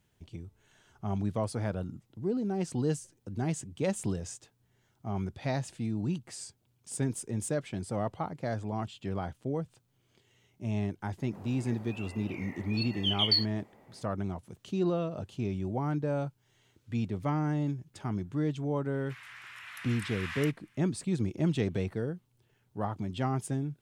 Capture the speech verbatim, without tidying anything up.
Thank you. Um, we've also had a really nice list, a nice guest list um, the past few weeks since inception. So our podcast launched July fourth, and I think these individuals needed immediate acknowledgement, starting off with Keela, Akia Uwanda, B. Divine, Tommy Bridgewater, B J Baker, M, excuse me, M J Baker, Rockman Johnson,